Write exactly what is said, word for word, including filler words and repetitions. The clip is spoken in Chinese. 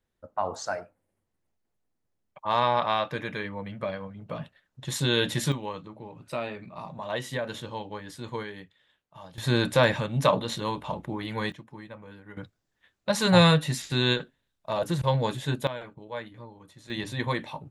暴晒。啊啊，对对对，我明白，我明白。就是其实我如果在啊马来西亚的时候，我也是会啊，就是在很早的时候跑步，因为就不会那么的热。但是啊，呢，其实呃，自从我就是在国外以后，我其实也是会跑